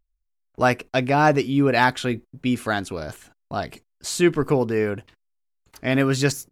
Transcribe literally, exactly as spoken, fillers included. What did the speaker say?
like a guy that you would actually be friends with, like super cool dude. And it was just